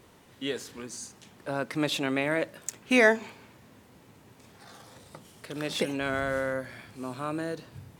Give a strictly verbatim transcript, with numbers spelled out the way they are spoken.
Yes, please. Uh, Commissioner Merritt? Here. Commissioner Mohammed?